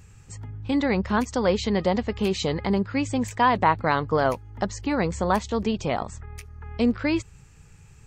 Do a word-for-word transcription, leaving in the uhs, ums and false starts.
hindering constellation identification and increasing sky background glow, obscuring celestial details. Increased